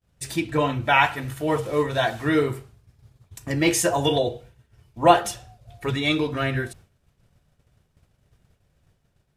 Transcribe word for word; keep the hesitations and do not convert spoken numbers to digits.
keep going back and forth over that groove, it makes it a little rut for the angle grinder